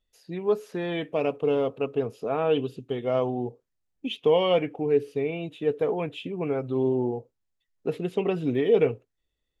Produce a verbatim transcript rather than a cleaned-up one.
Se você parar para pensar e você pegar o histórico, o recente e até o antigo, né, do, da seleção brasileira,